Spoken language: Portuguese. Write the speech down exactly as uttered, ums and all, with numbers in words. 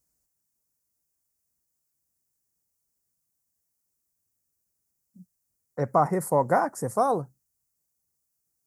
É para refogar que você fala?